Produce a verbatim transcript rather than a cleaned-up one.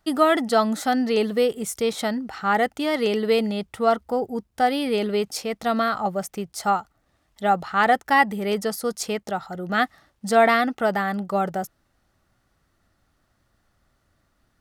Aligarh junction railway station भारतीय railway नेटवर्कको उत्तरी रेलवे क्षेत्रमा अवस्थित छ र भारतका धेरैजसो क्षेत्रहरूमा जडान प्रदान गर्दछ।